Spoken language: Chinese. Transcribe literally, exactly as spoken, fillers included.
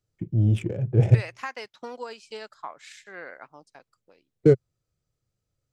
医学，对。对，他得通过一些考试，然后才可以。对。